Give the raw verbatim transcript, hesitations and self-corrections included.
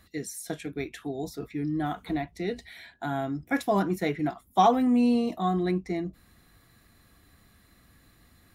is such a great tool. So if you're not connected, um, first of all, let me say, if you're not following me on LinkedIn,